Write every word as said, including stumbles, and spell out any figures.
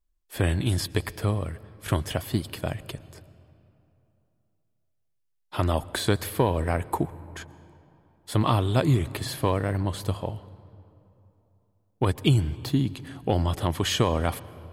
för en inspektör från Trafikverket. Han har också ett förarkort som alla yrkesförare måste ha och ett intyg om att han får köra